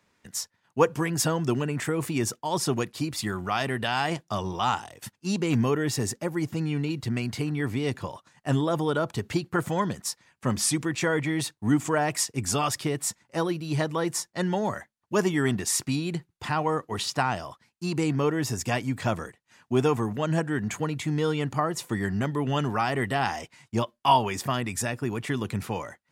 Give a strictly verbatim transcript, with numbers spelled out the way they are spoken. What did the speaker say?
What brings home the winning trophy is also what keeps your ride or die alive. eBay Motors has everything you need to maintain your vehicle and level it up to peak performance, from superchargers, roof racks, exhaust kits, L E D headlights, and more. Whether you're into speed, power, or style, eBay Motors has got you covered. With over one hundred twenty-two million parts for your number one ride or die, you'll always find exactly what you're looking for.